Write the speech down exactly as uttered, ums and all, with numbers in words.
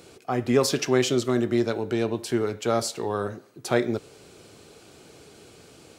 ideal situation is going to be that we'll be able to adjust or tighten the